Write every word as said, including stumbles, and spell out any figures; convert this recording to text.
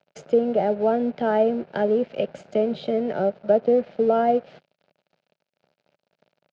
testing a one-time a leaf extension of butterfly